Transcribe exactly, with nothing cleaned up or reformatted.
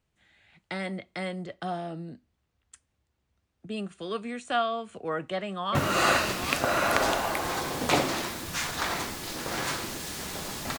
and and um, being full of yourself or getting off.